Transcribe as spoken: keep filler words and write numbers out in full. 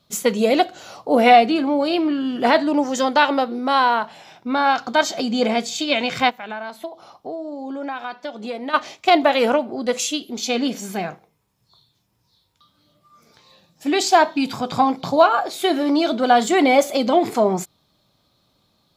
ديالك. وهذه المهم هذا لو نوفو جوندارم ما ما قدرش يدير هذا الشيء، يعني خاف على راسو. ولو ناراتور ديالنا كان باغي يهرب وداك الشيء مشى ليه في الزيرو. في لو شابيتر ثلاثة وثلاثين souvenir de la jeunesse et d'enfance.